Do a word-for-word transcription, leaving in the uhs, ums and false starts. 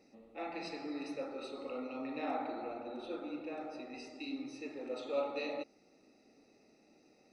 Anche se lui è stato soprannominato durante la sua vita, si distinse per la sua ardente